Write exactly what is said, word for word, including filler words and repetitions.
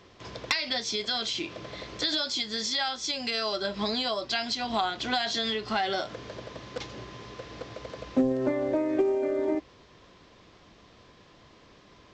爱的协奏曲，这首曲子是要献给我的朋友张修华，祝他生日快乐。